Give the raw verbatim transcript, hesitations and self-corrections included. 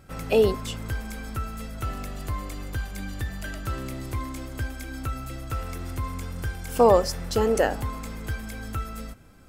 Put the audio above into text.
H. Fourth, gender.